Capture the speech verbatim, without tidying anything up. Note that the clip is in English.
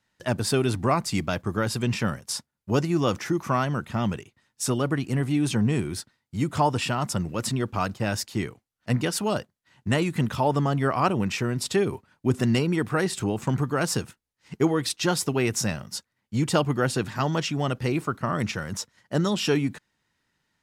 Episode is brought to you by Progressive Insurance. Whether you love true crime or comedy, celebrity interviews or news, you call the shots on what's in your podcast queue. And guess what? Now you can call them on your auto insurance too with the Name Your Price tool from Progressive. It works just the way it sounds. You tell Progressive how much you want to pay for car insurance, and they'll show you.